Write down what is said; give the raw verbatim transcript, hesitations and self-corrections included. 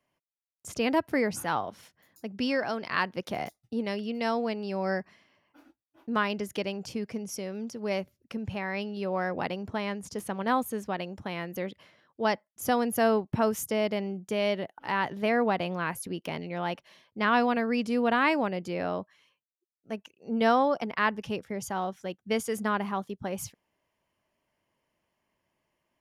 stand up for yourself. Like, be your own advocate. You know, you know when your mind is getting too consumed with comparing your wedding plans to someone else's wedding plans, or what so-and-so posted and did at their wedding last weekend. And you're like, now I want to redo what I want to do. Like, know and advocate for yourself. Like, this is not a healthy place for